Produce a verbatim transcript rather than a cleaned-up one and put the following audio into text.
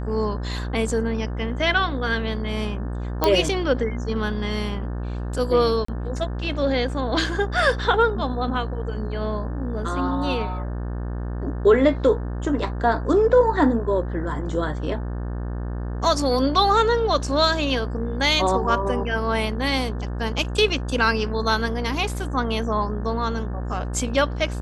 고 아니 저는 약간 새로운 거 하면은 네. 호기심도 들지만은 네. 조금 무섭기도 해서 하는 것만 하거든요. 뭔가 아, 신기해요. 원래 또 좀 약간 운동하는 거 별로 안 좋아하세요? 어, 저 운동하는 거 좋아해요. 근데 저 같은 어, 경우에는 약간 액티비티라기보다는 그냥 헬스장에서 운동하는 거, 집 옆